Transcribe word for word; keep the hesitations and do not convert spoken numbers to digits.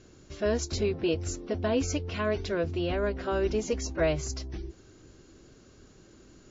First two bits, the basic character of the error code is expressed.